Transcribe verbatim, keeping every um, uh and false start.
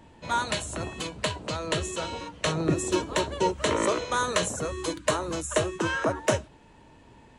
Balançando, balança, balança o popô, só balançando, balançando, vai, vai.